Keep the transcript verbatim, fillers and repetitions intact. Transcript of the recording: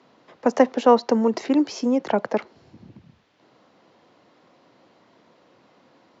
поставь пожалуйста мультфильм синий трактор